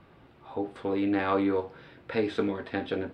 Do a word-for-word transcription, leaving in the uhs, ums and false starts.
hopefully now you'll pay some more attention and